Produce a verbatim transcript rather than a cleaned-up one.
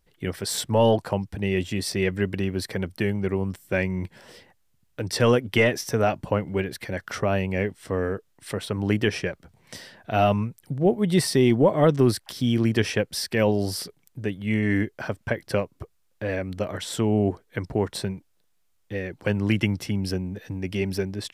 you know, if a small company, as you say, everybody was kind of doing their own thing, until it gets to that point where it's kind of crying out for, for some leadership. Um, what would you say, what are those key leadership skills that you have picked up um, that are so important uh, when leading teams in, in the games industry?